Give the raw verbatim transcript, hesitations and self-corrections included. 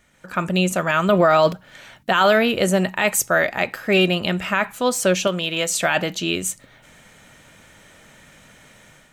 companies around the world, Valerie is an expert at creating impactful social media strategies.